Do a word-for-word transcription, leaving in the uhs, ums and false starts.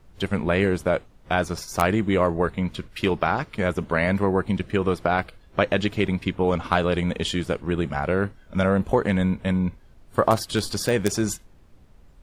different layers that as a society we are working to peel back. As a brand, we're working to peel those back by educating people and highlighting the issues that really matter and that are important. And, and for us just to say this is